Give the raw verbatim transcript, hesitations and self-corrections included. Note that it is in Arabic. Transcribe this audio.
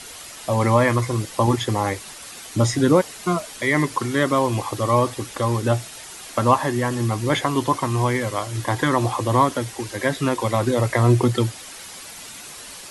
او روايه مثلا ما تطولش معايا. بس دلوقتي بقى ايام الكليه بقى والمحاضرات والجو ده، فالواحد يعني ما بيبقاش عنده طاقه ان هو يقرا. انت هتقرا محاضراتك وسكاشنك ولا هتقرا كمان كتب؟